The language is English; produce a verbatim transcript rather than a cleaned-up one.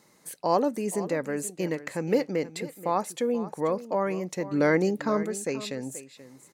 All of these endeavors in a commitment to fostering growth-oriented learning conversations